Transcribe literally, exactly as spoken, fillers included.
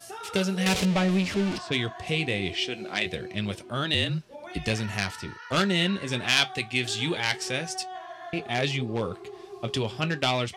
doesn't happen bi-weekly, so your payday shouldn't either. And with Earnin, it doesn't have to. Earnin is an app that gives you access to, as you work, up to one hundred dollars